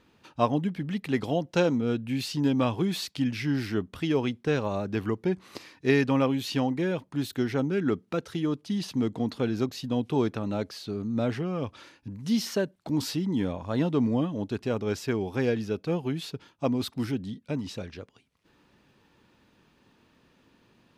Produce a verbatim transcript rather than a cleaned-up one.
a rendu public les grands thèmes du cinéma russe qu'il juge prioritaire à développer. Et dans La Russie en guerre, plus que jamais, le patriotisme contre les Occidentaux est un axe majeur. dix-sept consignes, rien de moins, ont été adressées aux réalisateurs russes à Moscou jeudi, Anissa El Jabri.